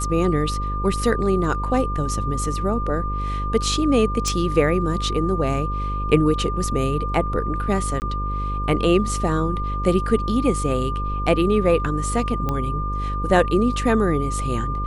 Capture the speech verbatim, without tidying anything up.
manners were certainly not quite those of Missus Roper, but she made the tea very much in the way in which it was made at Burton Crescent, and Ames found that he could eat his egg, at any rate on the second morning, without any tremor in his hand,